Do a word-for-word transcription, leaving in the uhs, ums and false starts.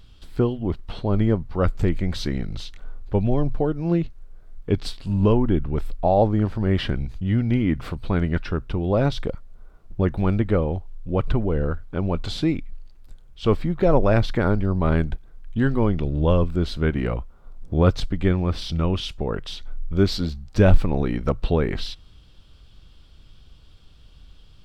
filled with plenty of breathtaking scenes, but more importantly, it's loaded with all the information you need for planning a trip to Alaska, like when to go, what to wear, and what to see. So if you've got Alaska on your mind, you're going to love this video. Let's begin with snow sports. This is definitely the place.